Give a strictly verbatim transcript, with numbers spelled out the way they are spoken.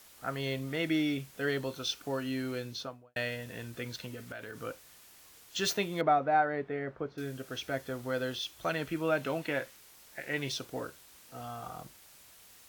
I mean, maybe they're able to support you in some way and, and things can get better. But just thinking about that right there puts it into perspective where there's plenty of people that don't get any support. Um,